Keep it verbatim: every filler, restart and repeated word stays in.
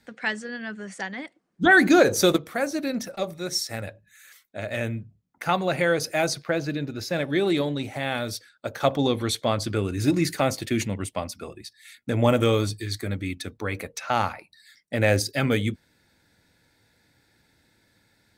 The president of the Senate. Very good. So the president of the Senate. Uh, and Kamala Harris, as the president of the Senate, really only has a couple of responsibilities, at least constitutional responsibilities. And one of those is going to be to break a tie. And as Emma, you